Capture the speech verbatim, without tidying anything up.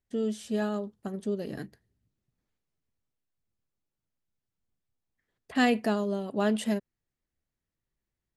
助需要帮助的人。太高了，完全